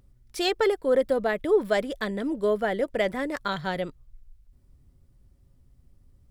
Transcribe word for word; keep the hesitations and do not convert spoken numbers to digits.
చేపల కూరతోబాటు వరి అన్నం గోవాలో ప్రధాన ఆహారం.